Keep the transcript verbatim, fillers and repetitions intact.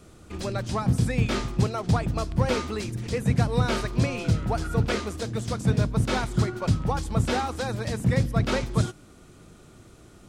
When I drop seed, when I write, my brain bleeds. Izzy got lines like me. What's on paper's the construction of a skyscraper. Watch my styles as it escapes like vapor.